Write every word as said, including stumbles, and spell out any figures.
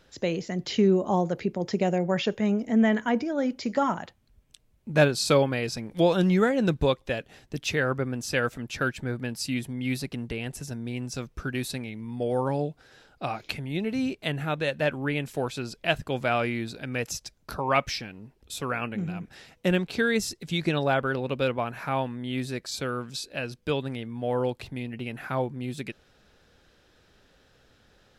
space and to all the people together worshiping, and then ideally to God. That is so amazing. Well, and you write in the book that the cherubim and seraphim church movements use music and dance as a means of producing a moral uh, community, and how that, that reinforces ethical values amidst corruption surrounding mm-hmm. them. And I'm curious if you can elaborate a little bit on how music serves as building a moral community and how music